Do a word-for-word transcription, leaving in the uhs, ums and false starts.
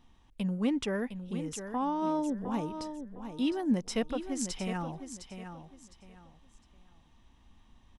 In winter, In winter he is all he is white, all white, even the tip, even of, his the tip of his tail.